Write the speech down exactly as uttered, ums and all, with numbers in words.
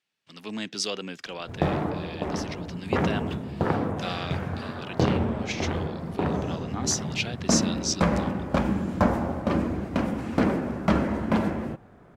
новими епізодами відкривати, досліджувати нові теми. Та радіємо, що ви обрали нас і лишайтеся з нами.